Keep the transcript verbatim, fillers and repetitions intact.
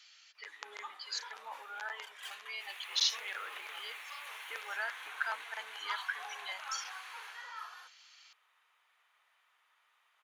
Ibiganiro bigizwemo uruhare rukomeye na Tuyishimire Olivier uyobora ikompanyi ya Preeminence